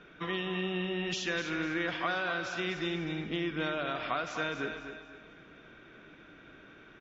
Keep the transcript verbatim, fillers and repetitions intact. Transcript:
من شر حاسد إذا حسد